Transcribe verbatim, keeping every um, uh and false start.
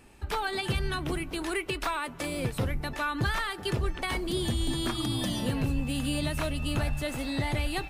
போல என்ன உருட்டி உருட்டி பார்த்து சுருட்ட பாம்பாக்கி புட்ட நீ முந்தியில சொருகி வச்ச சில்லறைய